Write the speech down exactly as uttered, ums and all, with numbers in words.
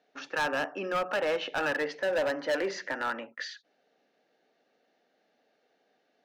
mostrada i no apareix a la resta d'evangelis canònics.